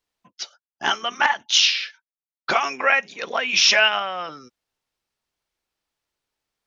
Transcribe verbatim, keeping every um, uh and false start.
And the match. Congratulations.